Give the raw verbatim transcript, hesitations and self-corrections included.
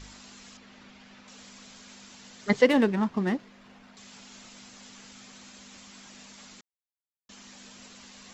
¿En serio es lo que más comes?